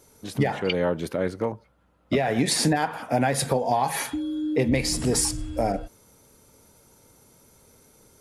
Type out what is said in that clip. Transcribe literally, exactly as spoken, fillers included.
Just to yeah. make sure they are just icicle? Yeah, you snap an icicle off. It makes this uh,